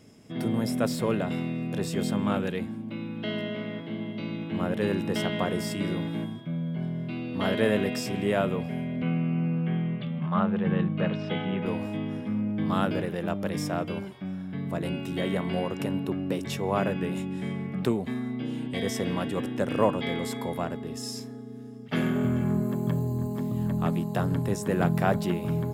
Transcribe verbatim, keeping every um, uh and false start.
Tú no estás sola, preciosa madre, madre del desaparecido, madre del exiliado, madre del perseguido, madre del apresado, valentía y amor que en tu pecho arde. Tú eres el mayor terror de los cobardes. Habitantes de la calle,